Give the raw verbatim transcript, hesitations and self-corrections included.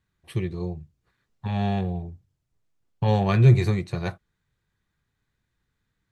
목소리도. 어, 어, 완전 개성 있잖아.